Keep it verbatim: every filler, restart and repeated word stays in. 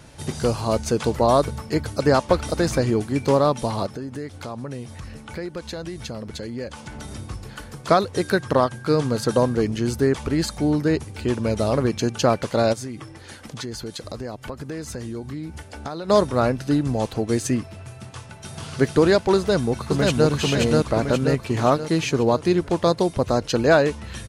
ਇੱਕ ਹਾਦਸੇ ਤੋਂ ਬਾਅਦ ਇੱਕ ਅਧਿਆਪਕ ਅਤੇ ਸਹਿਯੋਗੀ ਦੁਆਰਾ ਬਹਾਦਰੀ ਦੇ ਕੰਮ ਨੇ ਕਈ ਬੱਚਿਆਂ ਦੀ ਜਾਨ ਬਚਾਈ ਹੈ। ਕੱਲ ਇੱਕ ਟਰੱਕ ਮੈਸੇਡੌਨ ਰੇਂਜਸ ਦੇ ਪ੍ਰੀ ਸਕੂਲ ਦੇ ਖੇਡ ਮੈਦਾਨ ਵਿੱਚ ਜਾ ਟਕਰਾਇਆ ਸੀ, ਜਿਸ ਵਿੱਚ ਅਧਿਆਪਕ ਦੇ ਸਹਿਯੋਗੀ ਐਲਨੋਰ ਬ੍ਰਾਇੰਟ ਦੀ ਮੌਤ ਹੋ ਗਈ ਸੀ। ਵਿਕਟੋਰੀਆ ਪੁਲਿਸ ਦੇ ਮੁੱਖ ਕਮਿਸ਼ਨਰ ਕਮਿਸ਼ਨਰ ਪੈਟਨ ਨੇ ਕਿਹਾ ਕਿ ਸ਼ੁਰੂਆਤੀ ਰਿਪੋਰਟਾਂ ਤੋਂ ਪਤਾ ਚੱਲਿਆ ਹੈ